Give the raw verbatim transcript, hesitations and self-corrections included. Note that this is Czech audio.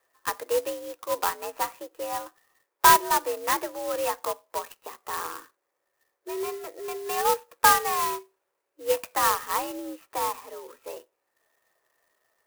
a kdyby jí Kuba nezachytil, padla by na dvůr jako pošťatá. Milost, pane, jektá hajený z té hrůzy.